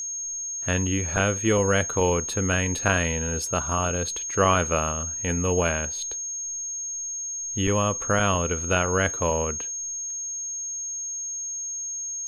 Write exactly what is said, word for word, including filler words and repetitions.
and you have your record to maintain as the hardest driver in the West. You are proud of that record.